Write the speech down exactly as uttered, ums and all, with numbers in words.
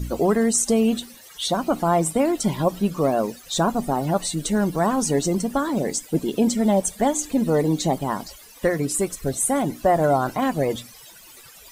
the orders stage, Shopify's there to help you grow. Shopify helps you turn browsers into buyers with the internet's best converting checkout. thirty-six percent better on average